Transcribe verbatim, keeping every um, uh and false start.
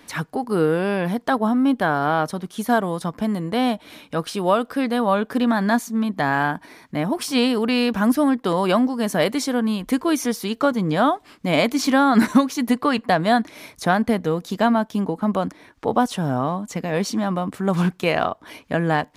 작곡을 했다고 합니다. 저도 기사로 접했는데 역시 월클 대 월클이 만났습니다. 네, 혹시 우리 방송을 또 영국에서 에드시런이 듣고 있을 수 있거든요. 네, 에드시런 혹시 듣고 있다면 저한테도 기가 막힌 곡 한번 뽑아줘요. 제가 열심히 한번 불러볼게요. 연락